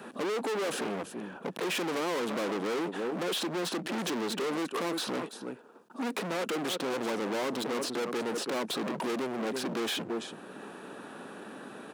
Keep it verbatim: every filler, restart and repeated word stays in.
A local ruffian, a patient of ours, by the way, matched against a pugilist over at Croxley. I cannot understand why the law does not step in and stop so degrading an exhibition.